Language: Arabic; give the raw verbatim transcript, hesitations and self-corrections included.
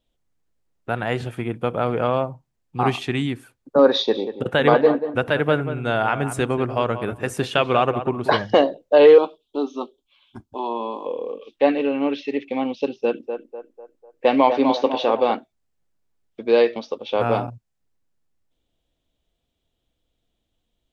ده انا عايشه في جلباب قوي، اه. نور اه، الشريف. نور الشريف. ده تقريبا وبعدين ده تقريبا عامل زي باب الحاره كده، تحس الشعب العربي كله سمعه. ايوه بالظبط. وكان له نور الشريف كمان مسلسل، كان معه فيه مصطفى شعبان، في بداية مصطفى شعبان. اه.